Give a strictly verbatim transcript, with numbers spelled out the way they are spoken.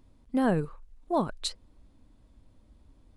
No, what?